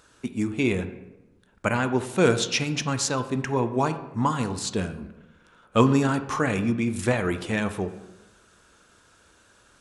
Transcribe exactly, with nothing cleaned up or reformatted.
you here, but I will first change myself into a white milestone. Only I pray you be very careful.